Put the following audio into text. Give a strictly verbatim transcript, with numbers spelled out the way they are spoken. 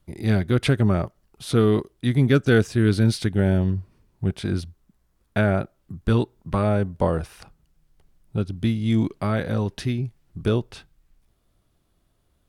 yeah, go check him out. So you can get there through his Instagram, which is at Built by Barth. That's B U I L T, Built